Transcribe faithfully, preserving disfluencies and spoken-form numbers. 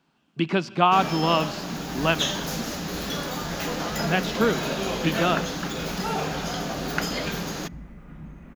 Because God loves lemons. And that's true. He does.